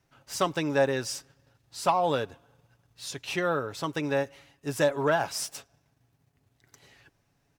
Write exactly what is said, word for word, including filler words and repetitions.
something that is solid, secure, something that is at rest.